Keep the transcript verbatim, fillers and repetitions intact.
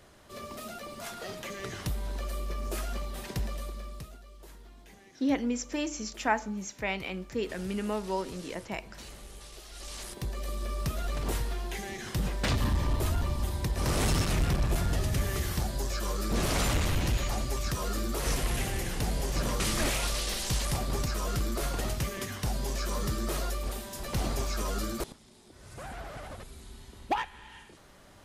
He had misplaced his trust in his friend and played a minimal role in the attack.